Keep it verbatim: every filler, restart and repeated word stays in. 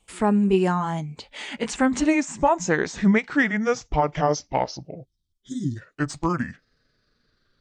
from beyond. It's from today's sponsors who make creating this podcast possible. Hey, it's Birdie.